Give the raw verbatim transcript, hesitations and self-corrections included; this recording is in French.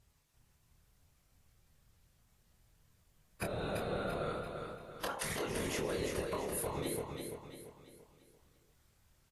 Euh, Patrick, le jeu n'était pas informé.